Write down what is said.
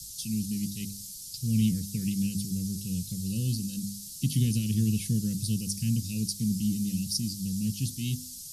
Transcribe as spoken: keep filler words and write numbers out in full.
listeners maybe take twenty or thirty minutes or whatever to cover those, and then get you guys out of here with a shorter episode. That's kind of how it's going to be in the off season. There might just be